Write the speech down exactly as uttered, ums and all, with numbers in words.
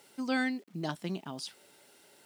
learn nothing else.